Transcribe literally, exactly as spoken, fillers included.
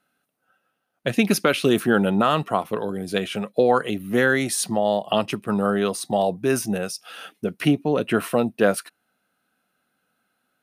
I think especially if you're in a nonprofit organization or a very small entrepreneurial small business, the people at your front desk